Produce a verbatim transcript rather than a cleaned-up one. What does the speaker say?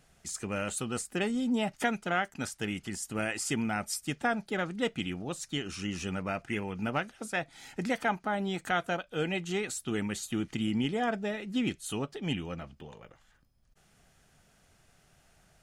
судостроения контракт на строительство семнадцати танкеров для перевозки сжиженного природного газа для компании Qatar Energy стоимостью три миллиарда девятьсот миллионов долларов.